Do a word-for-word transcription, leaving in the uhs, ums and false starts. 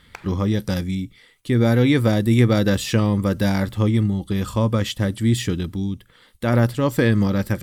روحای قوی که برای وعده بعد از شام و دردهای موقع خوابش تجویز شده بود در اطراف عمارت